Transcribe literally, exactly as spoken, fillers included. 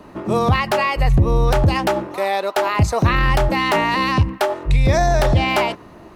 Vou atrás das putas, quero cachorrada.